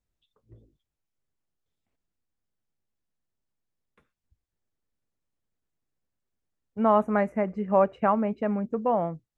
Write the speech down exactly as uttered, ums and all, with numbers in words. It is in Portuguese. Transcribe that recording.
Nossa, mas Red Hot realmente é muito bom.